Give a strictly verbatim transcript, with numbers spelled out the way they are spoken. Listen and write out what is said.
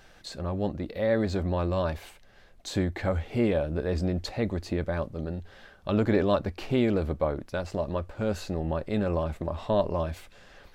And I want the areas of my life to cohere, that there's an integrity about them. And I look at it like the keel of a boat. That's like my personal, my inner life, my heart life.